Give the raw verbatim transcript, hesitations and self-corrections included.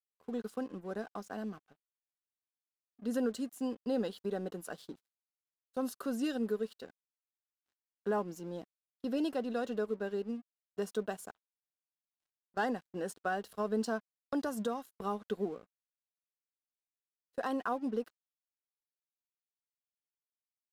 Kugel gefunden wurde, aus einer Mappe. Diese Notizen nehme ich wieder mit ins Archiv. Sonst kursieren Gerüchte. Glauben Sie mir, je weniger die Leute darüber reden, desto besser. Weihnachten ist bald, Frau Winter, und das Dorf braucht Ruhe. Für einen Augenblick